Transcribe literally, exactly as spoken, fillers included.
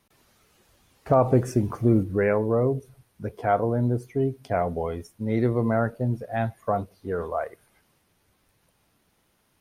Topics include railroads, the cattle industry, cowboys, Native Americans, and frontier life.